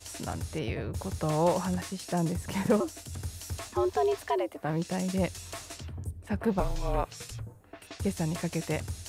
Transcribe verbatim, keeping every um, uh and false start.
なんていうことをお話ししたんですけど、本当に疲れてたみたいで、昨晩は今朝にかけて